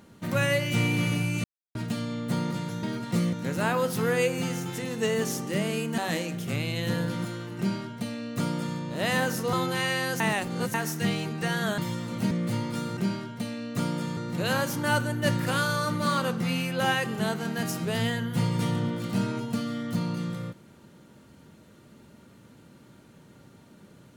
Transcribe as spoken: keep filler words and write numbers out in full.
way. 'Cause I was raised to this day and I can. As long as the past ain't done. 'Cause nothing to come ought to be like nothing that's been.